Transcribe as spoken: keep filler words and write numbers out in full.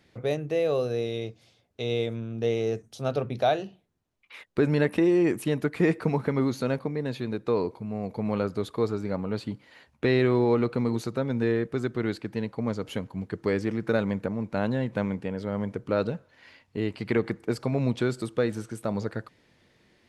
repente o de, em, de zona tropical? Pues mira que siento que como que me gusta una combinación de todo, como, como las dos cosas, digámoslo así. Pero lo que me gusta también de, pues de Perú es que tiene como esa opción, como que puedes ir literalmente a montaña y también tienes obviamente playa, eh, que creo que es como muchos de estos países que estamos acá.